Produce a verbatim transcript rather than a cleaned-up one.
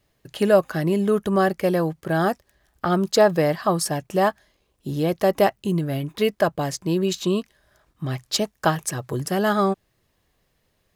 Lucky लोकांनी लुटमार केले उपरांत आमच्या वॅरहावसांतल्या येता त्या इन्व्हेंटरी तपासणेविशीं मातशें काचाबूल जालां हांव.